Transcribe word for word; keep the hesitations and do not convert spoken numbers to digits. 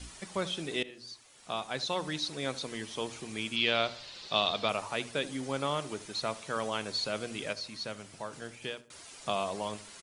My question is, uh, I saw recently on some of your social media uh, about a hike that you went on with the South Carolina seven, the S C seven partnership, uh, along